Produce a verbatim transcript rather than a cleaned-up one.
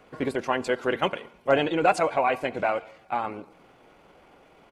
because they're trying to create a company, right? And you know, that's how, how I think about um,